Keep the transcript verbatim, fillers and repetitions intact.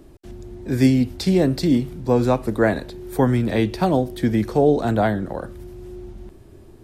The T N T blows up the granite, forming a tunnel to the coal and iron ore.